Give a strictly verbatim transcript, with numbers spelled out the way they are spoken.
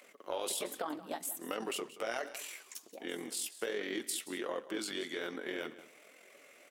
Awesome. It's gone, yes. Members are back yes. in spades. We are busy again, and